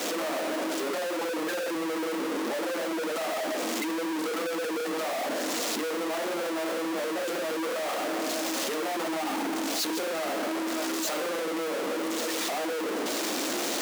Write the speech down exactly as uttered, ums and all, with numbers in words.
ಶಿಕ್ಷಣ